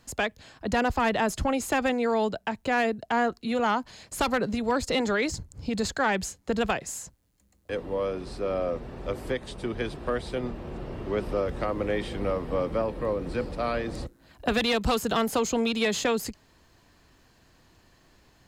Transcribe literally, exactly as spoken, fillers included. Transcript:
suspect, identified as twenty-seven-year-old Akaid Al-Ula, suffered the worst injuries. He describes the device. It was uh, affixed to his person with a combination of uh, Velcro and zip ties. A video posted on social media shows